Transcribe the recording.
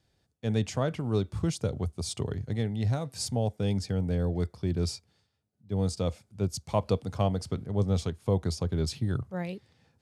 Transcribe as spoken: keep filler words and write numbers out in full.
And they tried to really push that with the story. Again, you have small things here and there with Cletus doing stuff that's popped up in the comics, but it wasn't necessarily focused like it is here. Right.